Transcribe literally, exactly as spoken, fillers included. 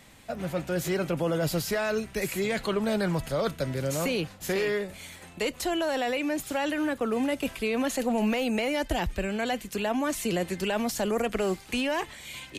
Me faltó decir, antropóloga social. Te escribías columnas en El Mostrador también, ¿o no? Sí. Sí. sí. De hecho, lo de la ley menstrual era una columna que escribimos hace como un mes y medio atrás, pero no la titulamos así, la titulamos Salud Reproductiva,